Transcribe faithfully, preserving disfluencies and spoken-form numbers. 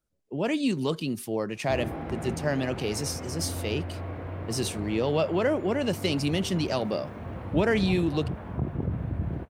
what are you looking for to try to, to determine, okay, is this is this fake? Is this real? What what are what are the things? You mentioned the elbow. What are you looking